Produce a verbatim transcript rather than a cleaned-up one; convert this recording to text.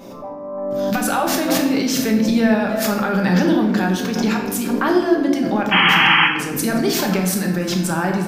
Was auffällt, finde ich, wenn ihr von euren Erinnerungen gerade spricht, ihr habt sie alle mit den Orten gesetzt. Ihr habt nicht vergessen, in welchem Saal die